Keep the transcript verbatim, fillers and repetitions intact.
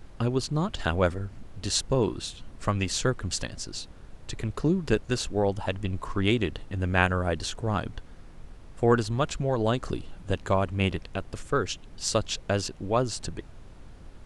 I was not, however, disposed, from these circumstances, to conclude that this world had been created in the manner I described, for it is much more likely that God made it at the first such as it was to be.